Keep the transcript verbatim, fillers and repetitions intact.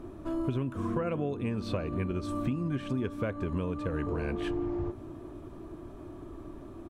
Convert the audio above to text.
for some incredible insight into this fiendishly effective military branch.